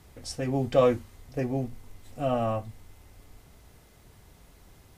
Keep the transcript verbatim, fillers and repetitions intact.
So they will do. They will. Uh,